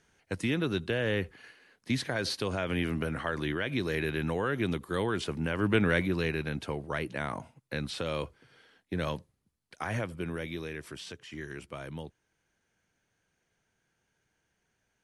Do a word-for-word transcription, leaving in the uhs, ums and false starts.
At the end of the day, these guys still haven't even been hardly regulated. In Oregon, the growers have never been regulated until right now. And so, you know, I have been regulated for six years by multiple